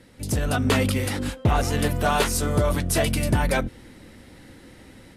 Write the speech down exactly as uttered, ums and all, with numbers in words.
till I make it. Positive thoughts are overtaken, I got